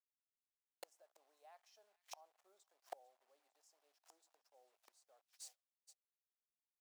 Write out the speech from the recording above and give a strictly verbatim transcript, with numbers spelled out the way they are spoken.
is that the reaction on cruise control, the way you disengage cruise control if you start